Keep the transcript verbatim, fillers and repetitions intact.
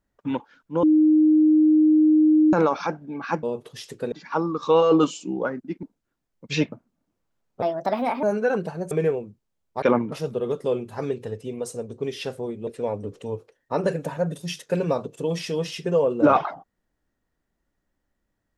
ن ن لو حد ما حد آه، بتخش تتكلم في حل خالص وهيدّيك ما فيش حكمة. أيوه، طب إحنا إحنا إحنا عندنا امتحانات minimum الكلام ده. عشر درجات لو الامتحان من ثلاثين مثلًا بيكون الشفوي اللي هو فيه مع الدكتور، عندك امتحانات بتخش تتكلم مع الدكتور وش لوش كده والّا لأ.